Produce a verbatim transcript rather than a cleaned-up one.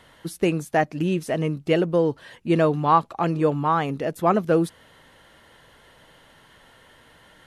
those things that leaves an indelible, you know, mark on your mind. It's one of those